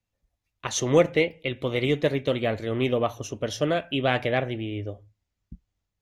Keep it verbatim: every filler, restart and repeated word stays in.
A su muerte, el poderío territorial reunido bajo su persona iba a quedar dividido.